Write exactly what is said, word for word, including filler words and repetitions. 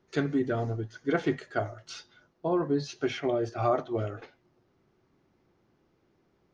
It can be done with graphic cards or with specialized hardware.